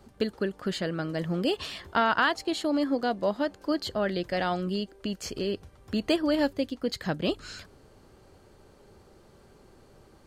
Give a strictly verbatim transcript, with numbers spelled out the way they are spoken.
बिल्कुल खुशल मंगल होंगे। आज के शो में होगा बहुत कुछ और लेकर आऊंगी पीछे बीते हुए हफ्ते की कुछ खबरें